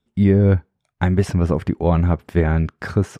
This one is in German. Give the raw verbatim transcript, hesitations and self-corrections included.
ihr ein bisschen was auf die Ohren habt, während Chris